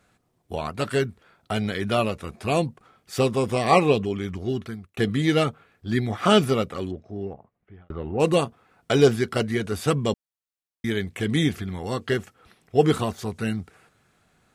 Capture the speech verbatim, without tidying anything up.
وأعتقد أن إدارة ترامب ستتعرض لضغوط كبيرة لمحاذرة الوقوع في هذا الوضع الذي قد يتسبب كبير في المواقف، وبخاصة